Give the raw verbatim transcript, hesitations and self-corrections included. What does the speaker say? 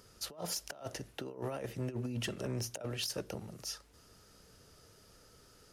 Slavs started to arrive in the region and establish settlements.